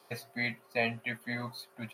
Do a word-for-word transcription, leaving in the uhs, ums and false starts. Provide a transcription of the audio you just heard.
speed centrifuges to